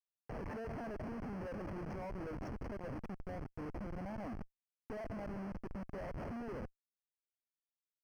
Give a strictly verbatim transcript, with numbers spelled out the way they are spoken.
That kind of thinking that is resulted in people that people are coming on. That money needs to be back here.